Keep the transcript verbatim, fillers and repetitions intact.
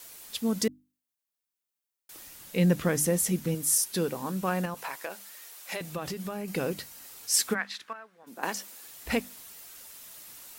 much more difficult. In the process, he'd been stood on by an alpaca, head-butted by a goat, scratched by a wombat, pecked